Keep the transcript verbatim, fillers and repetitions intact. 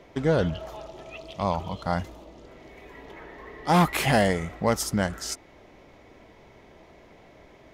Pretty good. Oh, okay. Okay, what's next?